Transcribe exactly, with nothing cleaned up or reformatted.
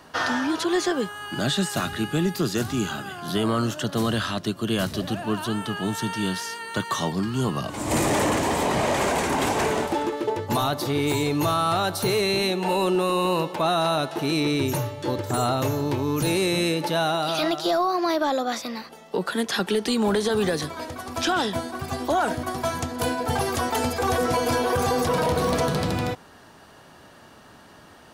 তুমিও চলে যাবে? না, সে চাকরি পেলে তো যেতেই হবে। যে মানুষটা তোমার হাতে করে এত দূর পর্যন্ত পৌঁছে দিয়েছে তার খবর নিও বাপ। মাঝে মাঝে মনো পাখি কোথাও উড়ে যায়। এখানে কেউ আমায় ভালোবাসে না। ওখানে থাকলে তুই মরে যাবি রাজা। চল ওর।